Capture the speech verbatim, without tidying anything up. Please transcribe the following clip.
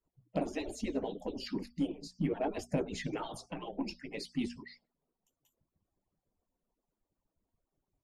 Presència de balcons sortints i baranes tradicionals en alguns primers pisos.